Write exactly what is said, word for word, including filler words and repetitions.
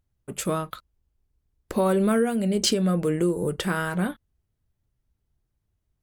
ocwak. Pol ma rangine tye ma bulu otara.